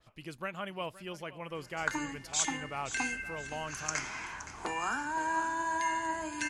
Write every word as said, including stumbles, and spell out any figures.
because Brent Honeywell feels like one of those guys we've been talking about for a long time. Why